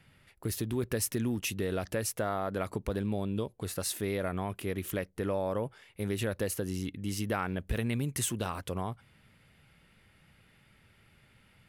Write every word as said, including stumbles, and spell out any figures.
queste due teste lucide, la testa della Coppa del Mondo, questa sfera, no, che riflette l'oro, e invece la testa di, di Zidane, perennemente sudato, no?